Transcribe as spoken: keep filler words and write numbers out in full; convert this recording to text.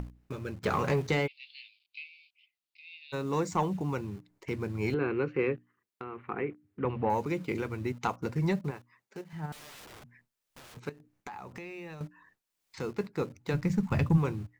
Mà mình chọn ăn chay ơ, lối sống của mình thì mình nghĩ là nó sẽ, ờ, phải đồng bộ với cái chuyện là mình đi tập là thứ nhất nè. Thứ hai phải tạo cái, ơ, sự tích cực cho cái sức khỏe của mình.